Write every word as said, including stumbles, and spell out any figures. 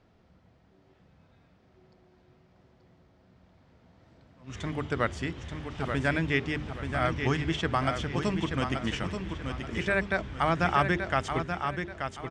অনুষ্ঠান করতে পারছি। আপনি জানেন যে এটি বহির্বিশ্বে বাংলাদেশের প্রথম কূটনৈতিক মিশন। এটার একটা আলাদা আবেগ কাজ করতে আবেগ কাজ